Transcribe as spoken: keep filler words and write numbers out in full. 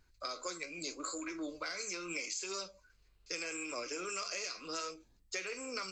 à, có những nhiều cái khu để buôn bán như ngày xưa, cho nên mọi thứ nó ế ẩm hơn. Cho đến năm